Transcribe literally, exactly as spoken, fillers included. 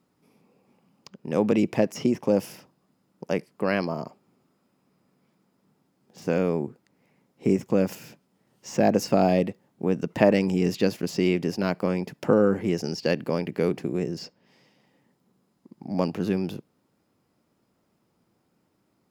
Nobody pets Heathcliff like Grandma. So Heathcliff, satisfied with the petting he has just received, is not going to purr. He is instead going to go to his, one presumes,